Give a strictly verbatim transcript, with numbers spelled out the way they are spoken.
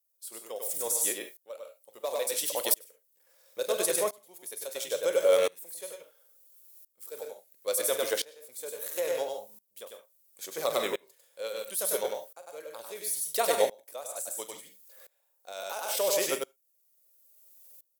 sur le plan financier. Voilà. On ne peut pas remettre ces chiffres en question. Maintenant, deuxième point qui prouve que cette stratégie d'Apple euh, fonctionne vraiment. Voilà, c'est le terme que je cherchais, fonctionne réellement bien. Je perds un peu mes mots. Euh, tout simplement, Apple a réussi carrément, grâce à ses produits, à changer notre